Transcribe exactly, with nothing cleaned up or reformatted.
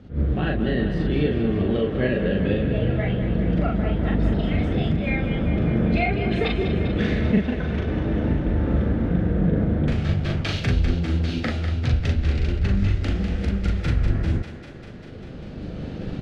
Five minutes. You give him a little credit there, babe. You're right. You are right. I'm just kidding. Saying Jeremy. Jeremy was